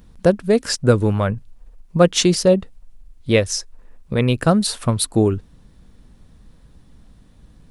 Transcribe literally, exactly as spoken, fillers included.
That vexed the woman, but she said, "Yes, when he comes from school."